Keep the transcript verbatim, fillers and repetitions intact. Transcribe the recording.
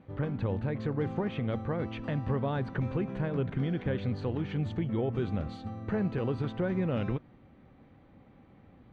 Premtel takes a refreshing approach and provides complete tailored communication solutions for your business. Premtel is Australian owned.